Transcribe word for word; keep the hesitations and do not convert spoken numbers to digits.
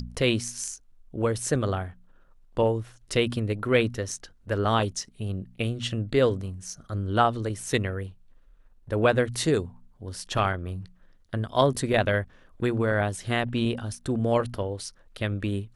tastes were similar, both taking the greatest delight in ancient buildings and lovely scenery. The weather, too, was charming, and altogether we were as happy as two mortals can be